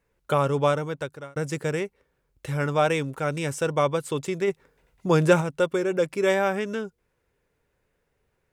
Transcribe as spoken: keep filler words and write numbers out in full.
कारोबार में तक़रार जे करे थियण वारे इम्कानी असर बाबति सोचींदे मुंहिंजा हथ पेर ॾकी रहिया आहिनि।